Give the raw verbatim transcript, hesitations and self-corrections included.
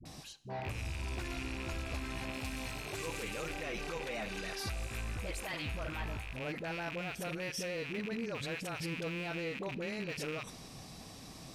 Cope Lorca y Cope Águilas. Estar informado. Hola, buenas tardes. Eh, bienvenidos a esta sintonía de Cope Leche al Bajo.